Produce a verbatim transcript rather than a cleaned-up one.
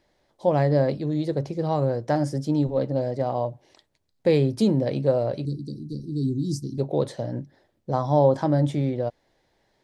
后来的由于这个 TikTok 当时经历过这个叫被禁的一个一个一个一个一个有意思的一个过程，然后他们去的。